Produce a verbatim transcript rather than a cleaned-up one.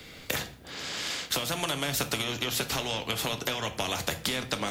Se on semmoinen mesta, että jos et halua, jos haluat Eurooppaan lähteä kiertämään